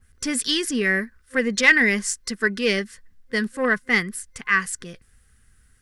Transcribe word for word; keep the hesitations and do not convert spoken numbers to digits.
'Tis easier for the generous to forgive than for offense to ask it.